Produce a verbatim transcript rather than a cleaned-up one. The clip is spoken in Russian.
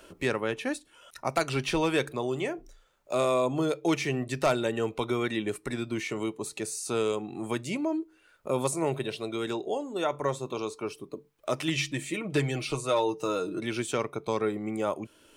первая часть, а также «Человек на Луне». Мы очень детально о нем поговорили в предыдущем выпуске с Вадимом. В основном, конечно, говорил он, но я просто тоже скажу, что это отличный фильм. Дамин Шазел – это режиссер, который меня